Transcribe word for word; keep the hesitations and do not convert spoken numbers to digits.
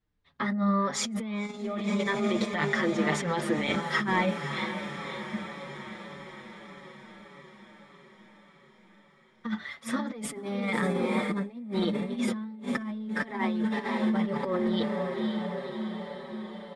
あの、自然寄りになってきた感じがしますね。はい。あ、そうですね。あの、まあ、年にに、さんかいくらいは旅行に